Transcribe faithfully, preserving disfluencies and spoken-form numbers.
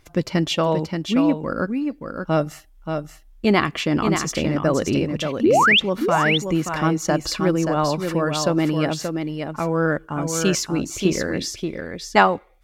potential, potential rework, rework of, of inaction on inaction sustainability, on sustainability, which simplifies, simplifies these concepts, these concepts really well really for well so many of, so many of our, uh, our C-suite uh, peers. peers. Now,